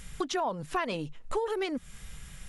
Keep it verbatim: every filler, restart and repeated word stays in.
John, Fanny, call him in.